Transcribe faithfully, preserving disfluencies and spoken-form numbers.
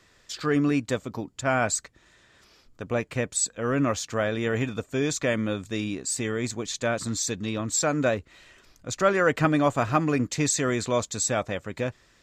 extremely difficult task. The Black Caps are in Australia ahead of the first game of the series, which starts in Sydney on Sunday. Australia are coming off a humbling Test series loss to South Africa.